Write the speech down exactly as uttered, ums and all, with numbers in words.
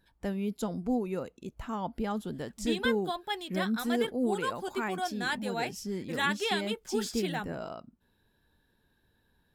等于总部有一套标准的制度，人资、物流、会计，或者是有一些既定的